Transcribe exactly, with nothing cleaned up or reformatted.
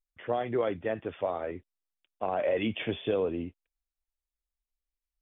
trying to identify uh, at each facility